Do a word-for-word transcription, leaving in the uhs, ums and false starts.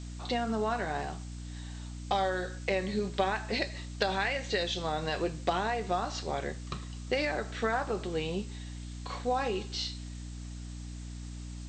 down the water aisle are and who buy the highest echelon that would buy Voss water, they are probably quite